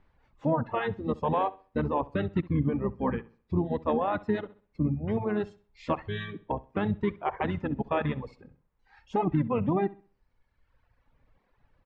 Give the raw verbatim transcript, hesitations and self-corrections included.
Four times in the salah that is authentically been reported through mutawatir, through numerous sahih, authentic ahadith in Bukhari and Muslim. Some people do it